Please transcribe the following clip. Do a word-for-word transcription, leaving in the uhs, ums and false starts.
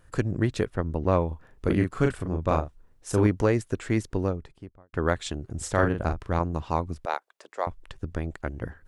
Couldn't reach it from below, but you could from above. So we blazed the trees below to keep our direction and started up round the hog's back to drop to the bank under.